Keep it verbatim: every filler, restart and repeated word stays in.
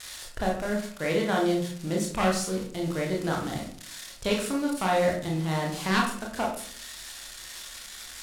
pepper, grated onion, minced parsley, and grated nutmeg. Take from the fire and add half a cup